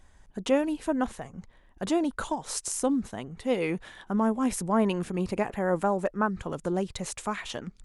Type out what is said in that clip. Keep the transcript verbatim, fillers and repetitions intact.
A journey for nothing. A journey costs something, too, and my wife's whining for me to get her a velvet mantle of the latest fashion.